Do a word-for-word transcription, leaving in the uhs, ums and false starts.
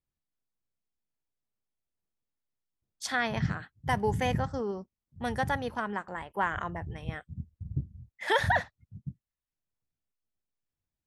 ใช่ค่ะแต่บุฟเฟ่ก็คือมันก็จะมีความหลากหลายกว่าเอาแบบไหนอะ